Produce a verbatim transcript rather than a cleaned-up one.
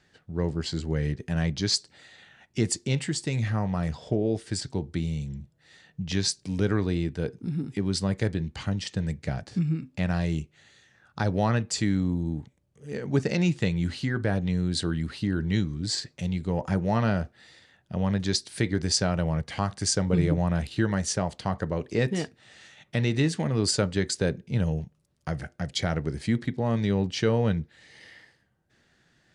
Roe versus Wade. And I just, it's interesting how my whole physical being just literally, the mm-hmm. it was like I've been punched in the gut. Mm-hmm. And I, I wanted to, with anything, you hear bad news or you hear news and you go, I want to, I want to just figure this out. I want to talk to somebody. Mm-hmm. I want to hear myself talk about it. Yeah. And it is one of those subjects that, you know, I've, I've chatted with a few people on the old show, and